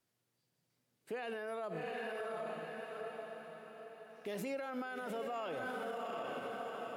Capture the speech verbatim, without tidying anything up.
فعلا يا رب كثيرا ما نتضايق